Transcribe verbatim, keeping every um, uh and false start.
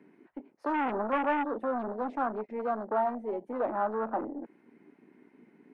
所以你们跟工作就是你们跟上级之间的关系基本上就是很